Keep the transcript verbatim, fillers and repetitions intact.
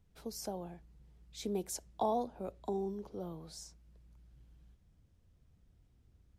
sewer. She makes all her own clothes.